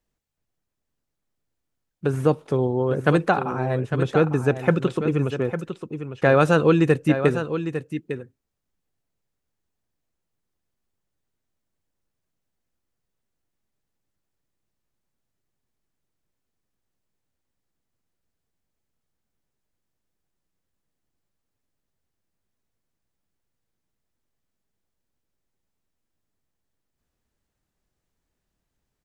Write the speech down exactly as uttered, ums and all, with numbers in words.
بالظبط و... طب انت بالظبط ع- و... يعني في طب انت المشويات ع- بالذات يعني بتحب في تطلب ايه المشويات في بالذات المشويات؟ بتحب تطلب ايه في يعني المشويات؟ مثلا قول لي ترتيب يعني مثلا كده. قول لي ترتيب كده.